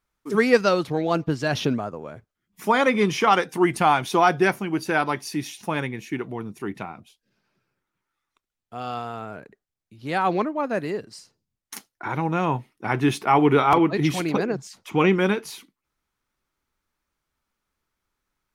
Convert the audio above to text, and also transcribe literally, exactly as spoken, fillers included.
Three of those were one possession, by the way. Flanagan shot it three times, so I definitely would say I'd like to see Flanagan shoot it more than three times. Uh, yeah, I wonder why that is. I don't know. I just, I would, I would. He's twenty minutes. twenty minutes.